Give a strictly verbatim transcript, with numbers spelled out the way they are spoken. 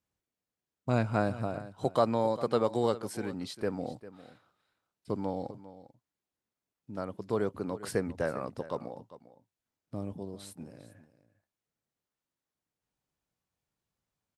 はいはいはい。他の、例えば語学するにしても、その、なるほど、努力の癖みたいなのとかも。なるほどですね。